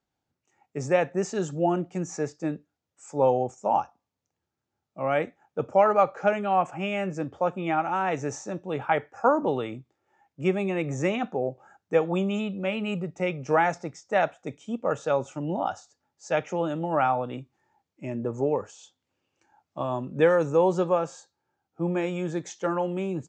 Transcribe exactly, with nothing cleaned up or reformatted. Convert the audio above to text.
is that this is one consistent flow of thought. All right? The part about cutting off hands and plucking out eyes is simply hyperbole, giving an example that we need, may need to take drastic steps to keep ourselves from lust, sexual immorality, and divorce. Um, there are those of us who may use external means